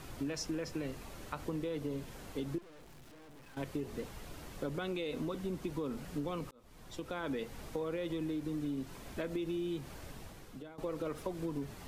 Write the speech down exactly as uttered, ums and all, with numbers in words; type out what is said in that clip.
les lesle hakkundeje e duro ha tirde to bange moƴƴintigol gonka sukaaɓe hoorejo leydi ndi ɗaɓiri jaagorgal foggudu